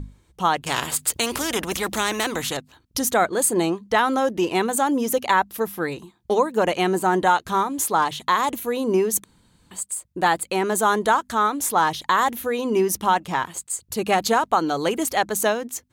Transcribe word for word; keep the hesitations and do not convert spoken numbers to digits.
Podcasts included with your Prime membership. To start listening, download the Amazon Music app for free or go to amazon.com slash ad-free news podcasts. That's amazon.com slash ad-free news podcasts to catch up on the latest episodes,